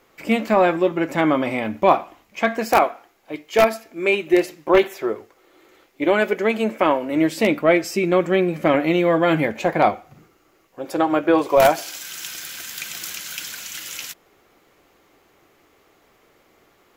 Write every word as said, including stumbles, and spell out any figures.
If you can't tell, I have a little bit of time on my hand, but check this out. I just made this breakthrough. You don't have a drinking fountain in your sink, right? See, no drinking fountain anywhere around here. Check it out. Rinsing out my Bill's glass.